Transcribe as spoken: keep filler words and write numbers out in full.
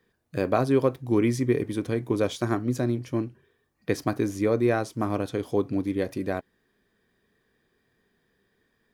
بعضی اوقات گریزی به اپیزودهای گذشته هم میزنیم چون قسمت زیادی از مهارت‌های خود مدیریتی در